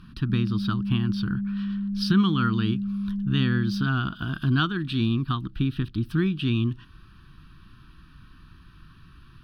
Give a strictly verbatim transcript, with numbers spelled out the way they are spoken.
to basal cell cancer. Similarly, there's uh, another gene called the P fifty-three gene